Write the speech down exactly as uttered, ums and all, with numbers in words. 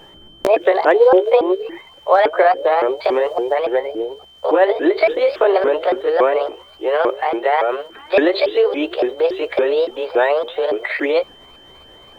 What a crap that I'm well, literally it's fundamental to learning, you know, and um, literally we can basically design to create